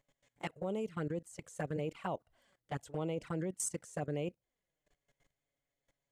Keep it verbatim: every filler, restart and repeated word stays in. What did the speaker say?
at one eight hundred six seven eight HELP. That's one eight hundred six seven eight